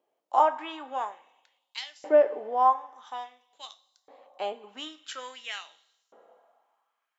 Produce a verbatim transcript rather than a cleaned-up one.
Audrey Wong, Alfred Wong Hong Kwok, and Wee Cho Yaw.